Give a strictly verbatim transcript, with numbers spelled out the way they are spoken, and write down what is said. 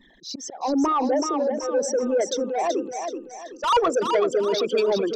She said, oh, Mom, that's the one that said he had two daddies. So I wasn't thinking when she came home and